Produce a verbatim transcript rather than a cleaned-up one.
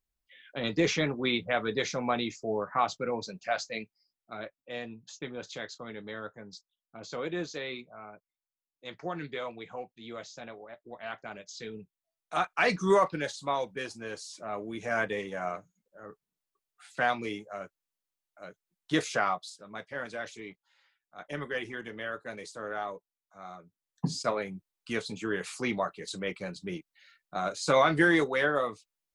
In addition, we have additional money for hospitals and testing uh, and stimulus checks going to Americans. Uh, so it is a uh, important bill, and we hope the U S Senate will, will act on it soon. I, I grew up in a small business. Uh, we had a, uh, a family uh, uh, gift shops. Uh, my parents actually uh, immigrated here to America, and they started out uh, selling gifts and jewelry at flea markets, so make ends meet. Uh, so I'm very aware of